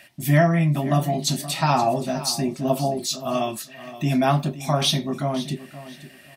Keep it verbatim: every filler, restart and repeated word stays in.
varying the levels of tau, that's the levels of the amount of parsing we're going to